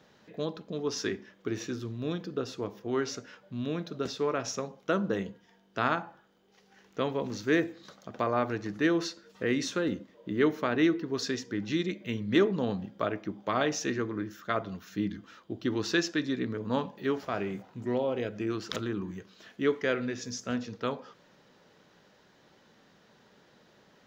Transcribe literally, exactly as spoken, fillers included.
Conto com você. Preciso muito da sua força, muito da sua oração também, tá? Então vamos ver? A palavra de Deus é isso aí. E eu farei o que vocês pedirem em meu nome, para que o Pai seja glorificado no Filho. O que vocês pedirem em meu nome, eu farei. Glória a Deus, aleluia. E eu quero nesse instante, então,